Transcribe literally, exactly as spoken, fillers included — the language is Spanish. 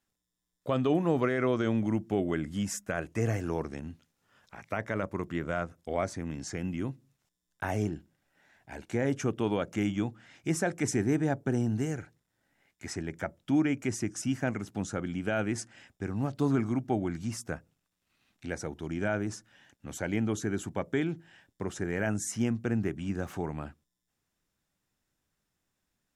Cuando un obrero de un grupo huelguista altera el orden, ataca la propiedad o hace un incendio, a él, al que ha hecho todo aquello, es al que se debe aprehender, que se le capture y que se exijan responsabilidades, pero no a todo el grupo huelguista. Y las autoridades, no saliéndose de su papel, procederán siempre en debida forma.